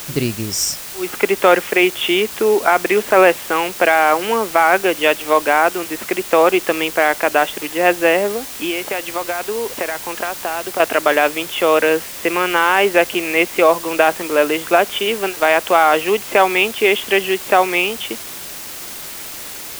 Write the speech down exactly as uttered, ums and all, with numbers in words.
Rodrigues. O escritório Frei Tito abriu seleção para uma vaga de advogado do escritório e também para cadastro de reserva. E esse advogado será contratado para trabalhar vinte horas semanais aqui nesse órgão da Assembleia Legislativa. Vai atuar judicialmente e extrajudicialmente